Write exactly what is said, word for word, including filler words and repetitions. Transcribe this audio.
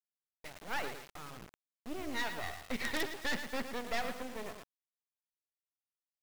that life. Um, we didn't have that. That was something